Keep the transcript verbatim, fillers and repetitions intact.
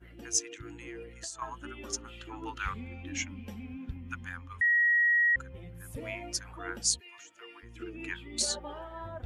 As he drew near, he saw that it was in a tumble-down condition. The bamboo and weeds and grass pushed their way through the gaps.